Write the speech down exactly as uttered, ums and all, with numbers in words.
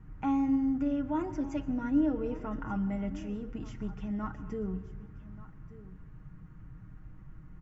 And they want to take money away from our military, which we cannot do.